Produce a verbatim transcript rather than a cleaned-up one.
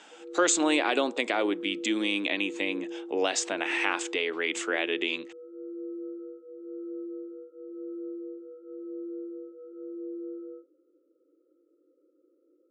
Personally, I don't think I would be doing anything less than a half day rate for editing.